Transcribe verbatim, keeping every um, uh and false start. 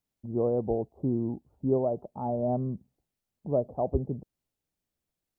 enjoyable to feel like I am like helping to